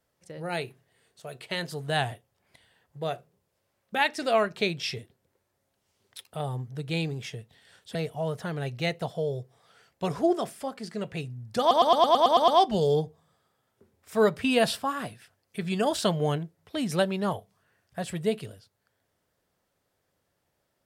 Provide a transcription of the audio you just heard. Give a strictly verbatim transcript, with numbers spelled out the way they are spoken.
Right. So I canceled that. But back to the arcade shit. Um, the gaming shit. So I all the time, and I get the whole, but who the fuck is going to pay double for a P S five? If you know someone, please let me know. That's ridiculous.